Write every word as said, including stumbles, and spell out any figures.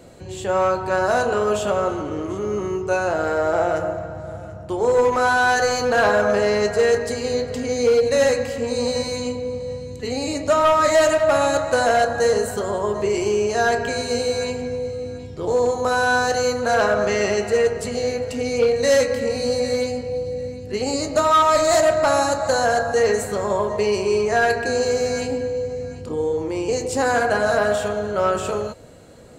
সকাল সন্ধ্যা তোমার নামে যে চিঠি লেখি, হৃদয়ের পাতাতে ছবি আঁকি। তোমার নামে যে চিঠি লেখি, হৃদয়ের পাতাতে ছবি আঁকি। তুমি ছাড়া শূন্য শূন্য